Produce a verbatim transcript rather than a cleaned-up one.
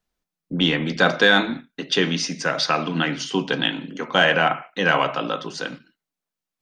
Bien bitartean, etxebizitza saldu nahi zutenen jokaera erabat aldatu zen.